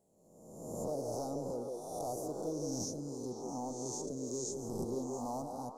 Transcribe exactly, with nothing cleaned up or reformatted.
For example, classical machines did not distinguish between non-active